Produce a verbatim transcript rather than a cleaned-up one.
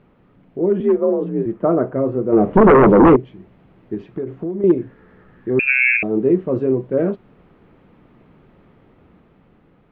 Hoje vamos visitar a Casa da Natura novamente. Esse perfume eu andei fazendo teste.